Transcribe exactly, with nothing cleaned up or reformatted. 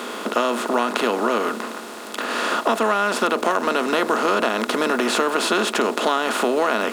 of Rock Hill Road. Authorize the Department of Neighborhood and Community Services to apply for and